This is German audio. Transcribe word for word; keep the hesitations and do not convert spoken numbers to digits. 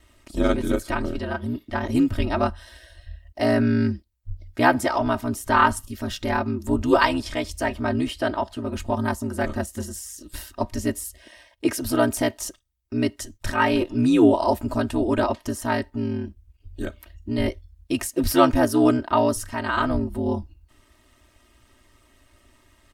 Ich will ja, das jetzt gar nicht wieder dahin, dahin bringen, aber ähm, wir hatten es ja auch mal von Stars, die versterben, wo du eigentlich recht, sag ich mal, nüchtern auch drüber gesprochen hast und gesagt ja. hast, das ist, ob das jetzt X Y Z mit drei Mio auf dem Konto oder ob das halt ein, ja. eine X Y-Person aus, keine Ahnung wo.